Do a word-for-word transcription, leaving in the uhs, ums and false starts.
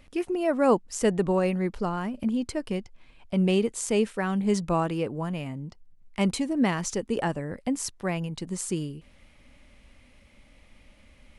"Give me a rope," said the boy in reply, and he took it, and made it safe round his body at one end, and to the mast at the other, and sprang into the sea.